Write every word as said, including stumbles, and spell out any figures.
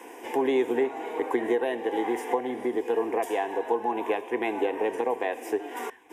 pulirli e quindi renderli disponibili per un trapianto polmoni che altrimenti andrebbero persi